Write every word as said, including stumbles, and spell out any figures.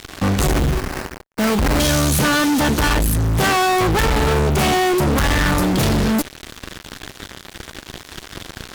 The wheels on the bus go round and round.